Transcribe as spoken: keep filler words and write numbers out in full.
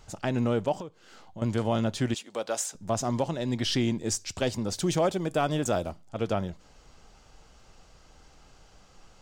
Eine neue Woche und wir wollen natürlich über das, was am Wochenende geschehen ist, sprechen. Das tue ich heute mit Daniel Seider. Hallo Daniel.